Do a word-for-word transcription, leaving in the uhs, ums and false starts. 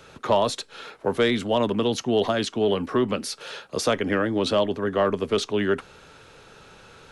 cost for phase one of the middle school, high school improvements. A second hearing was held with regard to the fiscal year